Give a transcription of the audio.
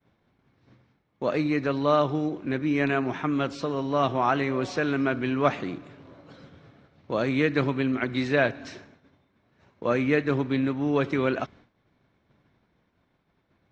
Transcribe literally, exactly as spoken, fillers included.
وأيد الله نبينا محمد صلى الله عليه وسلم بالوحي، وأيده بالمعجزات، وأيده بالنبوة والأخلاق.